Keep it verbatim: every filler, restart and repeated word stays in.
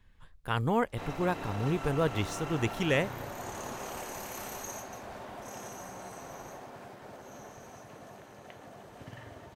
কাণৰ এটুকুৰা কামুৰি পেলোৱা দৃশ্যটো দেখিলে